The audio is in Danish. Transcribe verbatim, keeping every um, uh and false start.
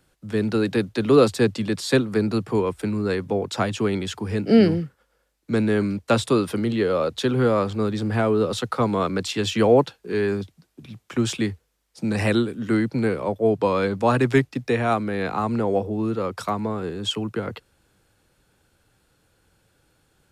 ventede. Det, det lød også til, at de lidt selv ventede på at finde ud af, hvor Taito egentlig skulle hen mm. nu. Men øhm, der stod familie og tilhører og sådan noget ligesom herude, og så kommer Mathias Hjort øh, pludselig sådan halvløbende og råber, øh, hvor er det vigtigt det her med armene over hovedet og krammer øh, Solbjørk.